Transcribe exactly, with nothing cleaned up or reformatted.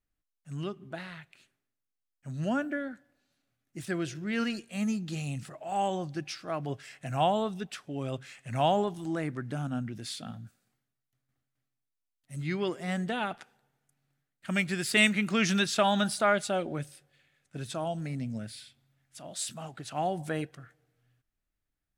and look back and wonder if there was really any gain for all of the trouble and all of the toil and all of the labor done under the sun. And you will end up coming to the same conclusion that Solomon starts out with, that it's all meaningless. It's all smoke. It's all vapor.